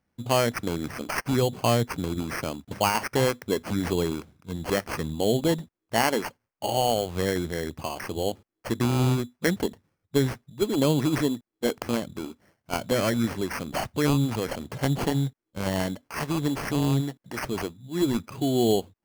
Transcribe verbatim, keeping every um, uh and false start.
parts, maybe some steel parts, maybe some plastic that's usually injection molded. That is all very, very possible to be printed. There's really no reason that can't be. Uh, there are usually some springs or some tension, and I've even seen, this was a really cool